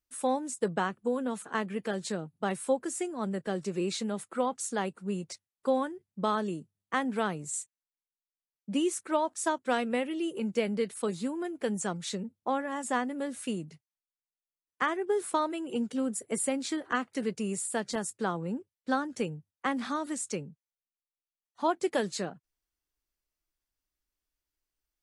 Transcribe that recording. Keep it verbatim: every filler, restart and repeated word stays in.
forms the backbone of agriculture by focusing on the cultivation of crops like wheat, corn, barley, and rice. These crops are primarily intended for human consumption or as animal feed. Arable farming includes essential activities such as plowing, planting, and harvesting. Horticulture.